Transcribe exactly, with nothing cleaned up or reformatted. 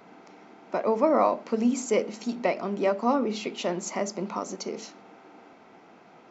But overall police said feedback on the alcohol restrictions has been positive